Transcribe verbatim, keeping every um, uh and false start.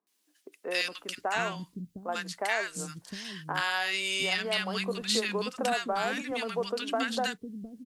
é, no quintal, lá de casa. Aí a minha mãe, quando chegou do trabalho, minha mãe botou debaixo da